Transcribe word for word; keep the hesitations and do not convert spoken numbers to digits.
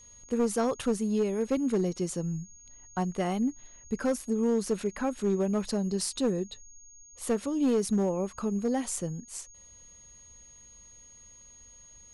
The result was a year of invalidism, and then, because the rules of recovery were not understood, several years more of convalescence.